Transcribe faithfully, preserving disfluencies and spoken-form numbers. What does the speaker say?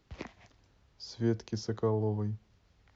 светке соколовой